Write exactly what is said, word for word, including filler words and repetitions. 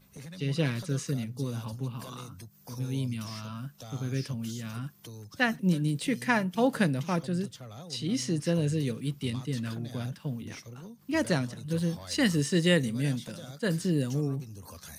接下来这四年过得好不好啊？有没有疫苗啊？会不会被统一啊？但你你去看 token 的话，就是其实真的是有一点点的无关痛痒啦。应该这样讲，就是现实世界里面的政治人物